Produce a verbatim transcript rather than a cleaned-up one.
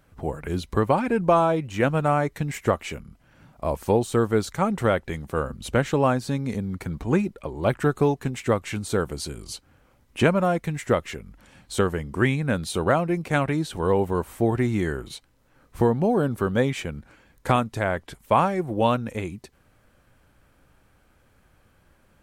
Support is provided by Gemini Construction, a full-service contracting firm specializing in complete electrical construction services. Gemini Construction, serving Greene and surrounding counties for over forty years. For more information, contact five one eight